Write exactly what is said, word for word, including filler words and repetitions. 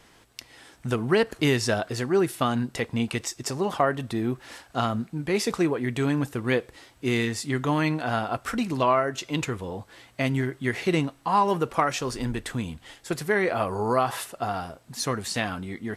The rip is uh, is a really fun technique. It's it's a little hard to do. Um, basically, what you're doing with the rip is you're going uh, a pretty large interval, and you're you're hitting all of the partials in between. So it's a very uh, rough uh, sort of sound. You're, you're